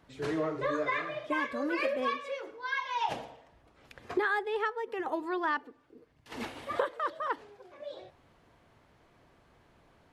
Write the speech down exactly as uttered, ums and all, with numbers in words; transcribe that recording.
Sure you want to no, do that? Yeah, don't make it big. No, they have like an overlap.